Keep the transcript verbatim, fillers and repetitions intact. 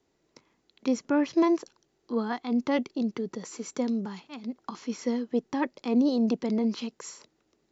Disbursements were entered into the system by an officer without any independent checks.